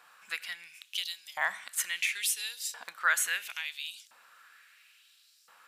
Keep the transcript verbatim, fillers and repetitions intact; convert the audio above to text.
that can get in there. It's an intrusive, aggressive ivy.